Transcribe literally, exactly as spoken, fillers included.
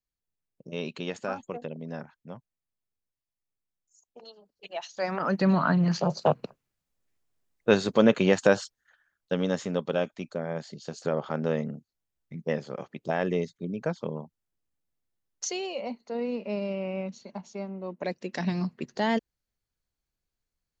eh, y que ya estabas por Ok. terminar, ¿no? Sí, ya estoy en mis últimos años. Entonces se supone que ya estás también haciendo prácticas y estás trabajando en, en qué es, hospitales, clínicas o... Sí, estoy eh, sí, haciendo prácticas en hospital.